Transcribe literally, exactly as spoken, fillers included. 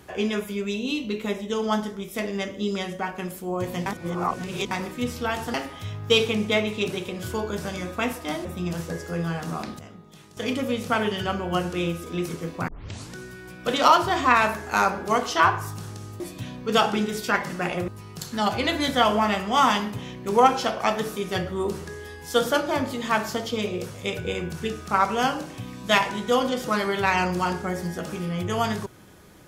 interviewee, because you don't want to be sending them emails back and forth. And, and if you slot them, they can dedicate, they can focus on your question, everything else that's going on around them. So interview is probably the number one way to elicit requirements. But you also have um, workshops without being distracted by everything. Now, interviews are one-on-one. The workshop obviously is a group. So sometimes you have such a, a, a big problem that you don't just want to rely on one person's opinion. You don't want to go.